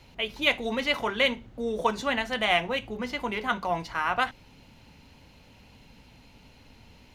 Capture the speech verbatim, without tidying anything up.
ไอ้เหี้ยกูไม่ใช่คนเล่นกูคนช่วยนักแสดงเว้ยกูไม่ใช่คนที่ทำกองช้าปะ